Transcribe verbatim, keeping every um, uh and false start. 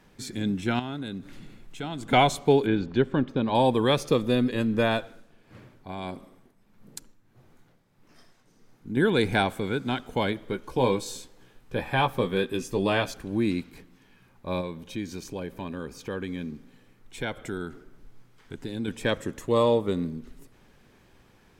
In John, and John's gospel is different than all the rest of them in that uh, nearly half of it, not quite, but close to half of it, is the last week of Jesus' life on earth, starting in chapter, at the end of chapter twelve and